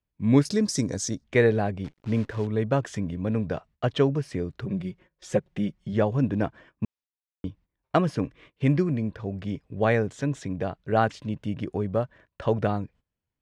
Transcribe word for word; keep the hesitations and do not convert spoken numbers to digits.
ꯃꯨꯁꯂꯤꯝꯁꯤꯡ ꯑꯁꯤ ꯀꯦꯔꯂꯥꯒꯤ ꯅꯤꯡꯊꯧ ꯂꯩꯕꯥꯛꯁꯤꯡꯒꯤ ꯃꯅꯨꯡꯗ ꯑꯆꯧꯕ ꯁꯦꯜ ꯊꯨꯝꯒꯤ ꯁꯛꯇꯤ ꯌꯥꯎꯍꯟꯗꯨꯅ ꯑꯃꯁꯨꯡ ꯍꯤꯟꯗꯨ ꯅꯤꯡꯊꯧꯒꯤ ꯋꯥꯌꯦꯜꯁꯪꯁꯤꯡꯗ ꯔꯥꯖꯅꯤꯇꯤꯒꯤ ꯑꯣꯏꯕ ꯊꯧꯗꯥꯡ